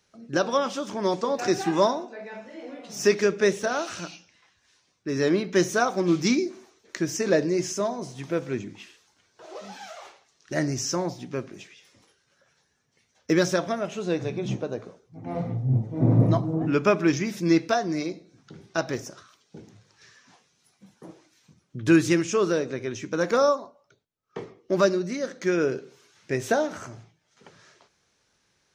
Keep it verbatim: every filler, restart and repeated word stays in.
La première chose qu'on entend très souvent, c'est que Pessah, les amis, Pessah, on nous dit que c'est la naissance du peuple juif. La naissance du peuple juif. Eh bien, c'est la première chose avec laquelle je ne suis pas d'accord. Non, le peuple juif n'est pas né à Pessah. Deuxième chose avec laquelle je ne suis pas d'accord, on va nous dire que Pessah,